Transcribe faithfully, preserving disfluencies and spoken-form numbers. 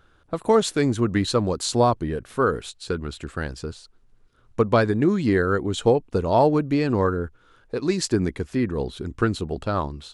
"Of course things would be somewhat sloppy at first," said Mister Francis, "but by the new year it was hoped that all would be in order, at least in the cathedrals in principal towns.